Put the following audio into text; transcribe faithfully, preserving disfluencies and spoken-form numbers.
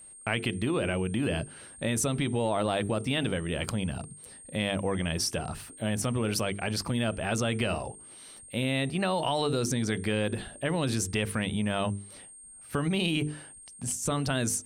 I could do it, I would do that. And some people are like, well, at the end of every day, I clean up and organize stuff. And some people are just like, I just clean up as I go. And, you know, all of those things are good. Everyone's just different, you know. For me, sometimes